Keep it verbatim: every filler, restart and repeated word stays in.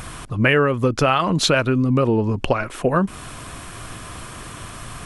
The mayor of the town sat in the middle of the platform.